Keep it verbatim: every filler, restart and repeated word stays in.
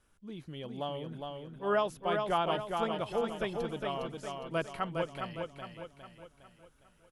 Leave me alone, Leave me alone. or else by or else God, by I'll God, fling I'll the whole thing to the dogs. Let come what may.